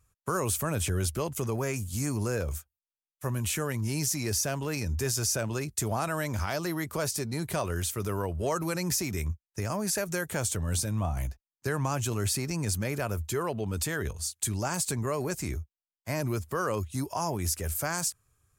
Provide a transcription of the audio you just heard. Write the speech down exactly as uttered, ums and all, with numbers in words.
Burrow's furniture is built for the way you live. From ensuring easy assembly and disassembly to honoring highly requested new colors for their award-winning seating, they always have their customers in mind. Their modular seating is made out of durable materials to last and grow with you. And with Burrow, you always get fast,